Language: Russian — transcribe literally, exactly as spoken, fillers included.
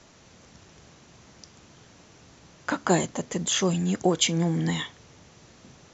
какая то ты джой не очень умная